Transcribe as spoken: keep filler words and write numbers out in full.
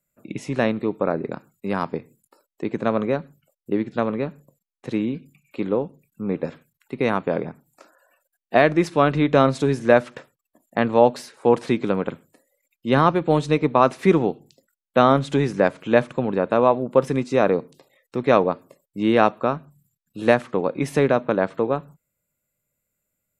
इसी लाइन के ऊपर आ जाएगा यहाँ पे। तो ये कितना बन गया, ये भी कितना बन गया, थ्री किलोमीटर। ठीक है, यहाँ पे आ गया। At this point he turns to his left and walks for three kilometre. यहाँ पे पहुँचने के बाद फिर वो turns to his left, left को मुड़ जाता है। अब आप ऊपर से नीचे आ रहे हो तो क्या होगा, ये आपका लेफ्ट होगा, इस साइड आपका लेफ्ट होगा